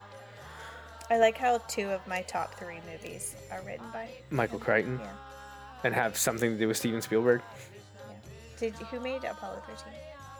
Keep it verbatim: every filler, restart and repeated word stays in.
I like how two of my top three movies are written by Michael Crichton. Yeah. And have something to do with Steven Spielberg. Yeah. Did who made Apollo thirteen?